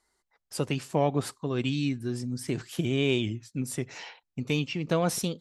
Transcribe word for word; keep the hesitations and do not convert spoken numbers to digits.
Só tem fogos coloridos e não sei o quê, não sei, entende? Então, assim,